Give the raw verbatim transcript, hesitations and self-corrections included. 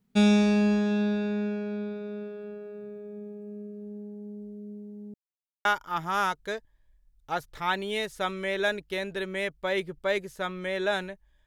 मुदा अहाँक स्थानीय सम्मेलन केन्द्रमे पैघ पैघ सम्मेलन